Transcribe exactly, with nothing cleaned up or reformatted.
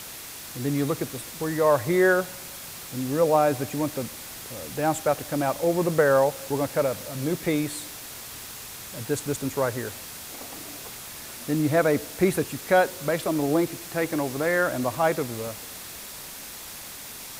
And then you look at the, where you are here, and you realize that you want the uh, downspout to come out over the barrel. We're going to cut a, a new piece at this distance right here. Then you have a piece that you cut based on the length that you've taken over there and the height of the